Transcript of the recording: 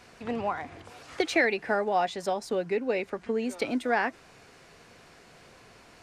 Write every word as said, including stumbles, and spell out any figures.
even more. The charity car wash is also a good way for police to interact